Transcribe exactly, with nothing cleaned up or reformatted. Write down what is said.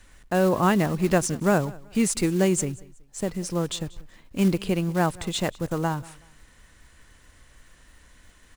"Oh, I know, he doesn't row. He's too lazy," said his lordship, indicating Ralph Touchett with a laugh.